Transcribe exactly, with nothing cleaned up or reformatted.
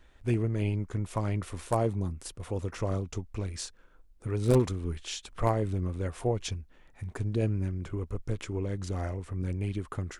They remained confined for five months before the trial took place, the result of which deprived them of their fortune and condemned them to a perpetual exile from their native country.